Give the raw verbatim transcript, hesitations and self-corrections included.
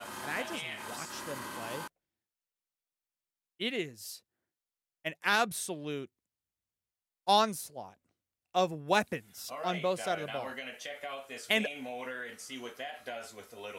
and I just watch them play. It is an absolute onslaught of weapons right, on both uh, sides of the ball. We're going to check out this and, main motor and see what that does with the little